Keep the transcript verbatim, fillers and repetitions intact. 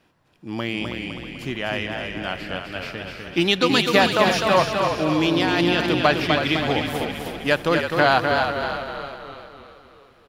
Мы теряем наши отношения. И не думайте о том, что у меня нет больших грехов. Я только